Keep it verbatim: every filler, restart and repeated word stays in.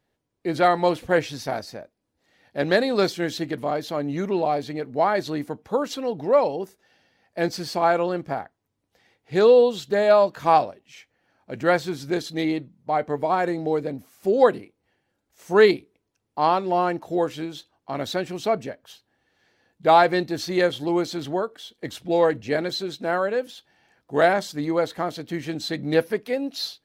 is our most precious asset, and many listeners seek advice on utilizing it wisely for personal growth and societal impact. Hillsdale College addresses this need by providing more than forty free online courses on essential subjects. Dive into C S Lewis's works, explore Genesis narratives, grasp the U S Constitution's significance,